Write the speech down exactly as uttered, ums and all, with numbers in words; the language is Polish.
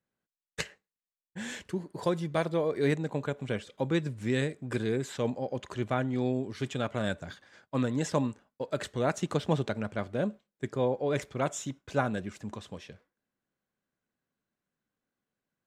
Tu chodzi bardzo o jedną konkretną rzecz. Obydwie gry są o odkrywaniu życia na planetach. One nie są o eksploracji kosmosu tak naprawdę, tylko o eksploracji planet już w tym kosmosie.